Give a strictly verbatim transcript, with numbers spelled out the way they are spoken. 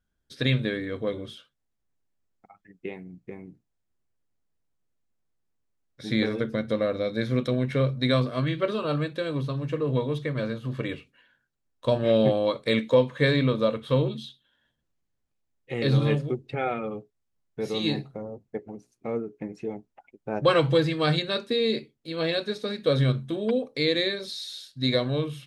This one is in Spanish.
stream de videojuegos. Ah, entiendo, entiendo. Sí, eso te Entonces, cuento, la verdad, disfruto mucho, digamos, a mí personalmente me gustan mucho los juegos que me hacen sufrir, como el Cuphead y los Dark Souls. eh, Esos los he son, ju- escuchado, pero sí, nunca he prestado atención. ¿Qué tal? bueno, pues imagínate, imagínate esta situación, tú eres, digamos,